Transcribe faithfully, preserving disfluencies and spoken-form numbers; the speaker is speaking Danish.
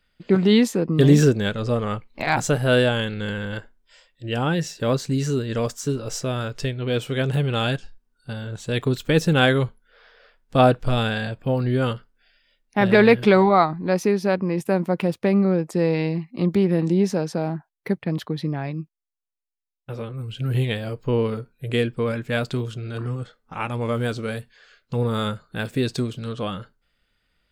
Du leasede den? Jeg leasede den, ja, det var sådan noget. Ja. Og så havde jeg en, øh, en Yaris, jeg også leasede i et års tid, og så tænkte jeg, at jeg skulle gerne have min eget. Uh, så jeg gik tilbage til Naiko, bare et par, uh, par år nyere. Han blev uh, lidt klogere, lad os sige sådan, i stedet for at kaste penge ud til en bil, han leaser, så købte han sgu sin egen. Altså, nu, så nu hænger jeg på en gæld på halvfjerds tusind eller noget. Ah, der må være mere tilbage. Nogle af ja, firs tusind nu, tror jeg.